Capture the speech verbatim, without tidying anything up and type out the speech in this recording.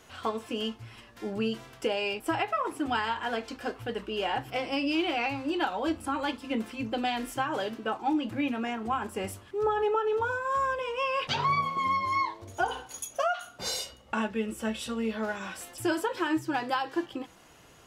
healthy weekday. So every once in a while I like to cook for the B F, and, and you know, you know, it's not like you can feed the man salad. The only green a man wants is money, money, money. Oh, oh. I've been sexually harassed. So sometimes when I'm not cooking,